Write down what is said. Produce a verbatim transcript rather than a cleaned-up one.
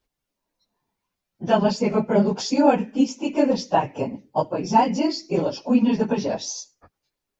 De la seva producció artística destaquen els paisatges i les cuines de pagès.